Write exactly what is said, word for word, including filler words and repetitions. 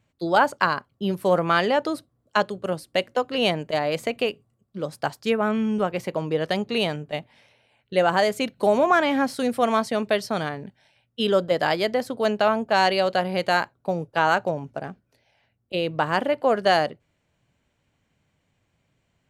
tú vas a informarle a, tus, a tu prospecto cliente, a ese que lo estás llevando a que se convierta en cliente, le vas a decir cómo manejas su información personal y los detalles de su cuenta bancaria o tarjeta con cada compra. Eh, vas a recordar